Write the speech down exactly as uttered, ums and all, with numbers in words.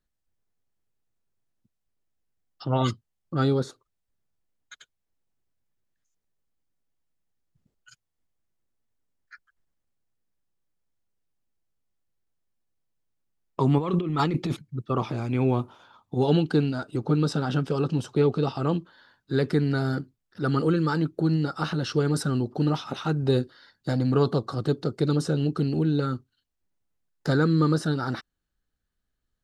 اه. ايوه. هما برضو المعاني بتفرق بصراحة، يعني هو هو ممكن يكون مثلا عشان في آلات موسيقية وكده حرام، لكن آه، لما نقول المعاني تكون أحلى شوية مثلا، وتكون رايحة لحد يعني مراتك خطيبتك كده مثلا، ممكن نقول آه، كلام مثلا عن